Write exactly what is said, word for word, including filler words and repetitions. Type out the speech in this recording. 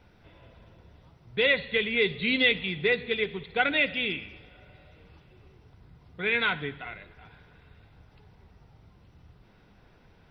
देश के लिए जीने की, देश के लिए कुछ करने की प्रेरणा देता रहता है।